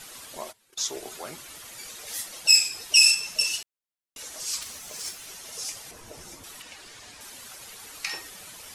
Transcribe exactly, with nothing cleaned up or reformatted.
Well, sort of went.